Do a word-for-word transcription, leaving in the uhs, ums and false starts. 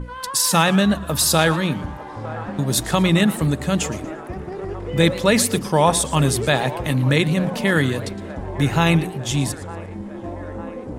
Simon of Cyrene, who was coming in from the country. They placed the cross on his back and made him carry it behind Jesus.